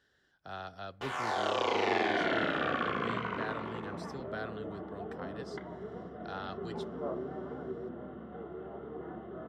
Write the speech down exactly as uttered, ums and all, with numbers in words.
uh, a book review. I've been battling, I'm still battling with bronchitis, uh, which